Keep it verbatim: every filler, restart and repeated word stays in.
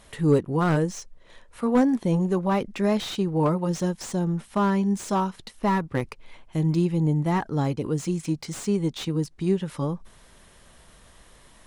who it was. For one thing, the white dress she wore was of some fine, soft fabric, and even in that light it was easy to see that she was beautiful.